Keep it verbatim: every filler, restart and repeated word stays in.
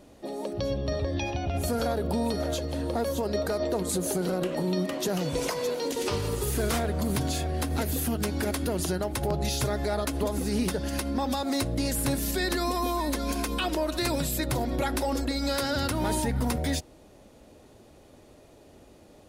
Ferrari Gucci, iPhone quatorze, Ferrari Gucci. Ferrari Gucci, iPhone quatorze, não pode estragar a tua vida. Mamãe me disse, filho, amor de hoje se compra com dinheiro, mas se conquista